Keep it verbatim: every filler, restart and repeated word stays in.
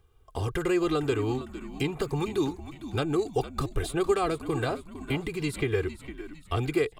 auto డ్రైవర్లందరూ ఇంతకు ముందు నన్ను ఒక్క ప్రశ్న కూడా అడగకుండా ఇంటికి తీసుకెళ్లారు, అందుకే